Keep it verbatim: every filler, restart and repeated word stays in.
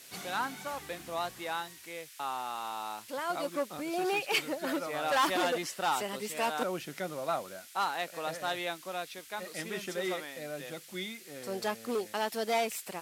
Speranza, ben trovati anche a Claudio, Claudio Coppini. Ah, sì, sì, sì, no, si, era, Claudio. si era distratto. Si era distratto. Stavo cercando la laurea. Ah, ecco, la stavi ancora cercando. E invece lei era già qui. Eh, Sono già qui, alla tua destra.